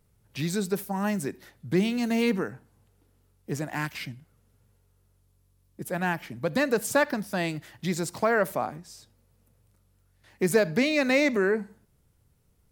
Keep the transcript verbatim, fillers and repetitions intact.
Jesus defines it. Being a neighbor is an action. It's an action. But then the second thing Jesus clarifies is that being a neighbor